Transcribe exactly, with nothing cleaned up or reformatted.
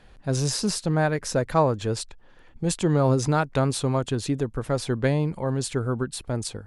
As a systematic psychologist, Mister Mill has not done so much as either Professor Bain or Mister Herbert Spencer.